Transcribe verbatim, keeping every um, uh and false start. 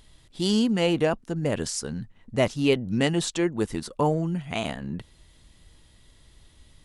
He made up the medicine that he administered with his own hand.